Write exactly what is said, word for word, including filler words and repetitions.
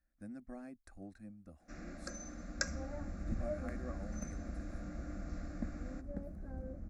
Then the bride told him the whole story. She did not hide her own guilt.